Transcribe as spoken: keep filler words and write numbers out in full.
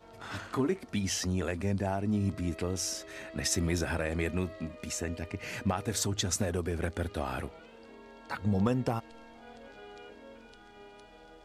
Kolik písní legendárních Beatles, než si my zahrajeme jednu píseň taky, máte v současné době v repertoáru? Tak momentálně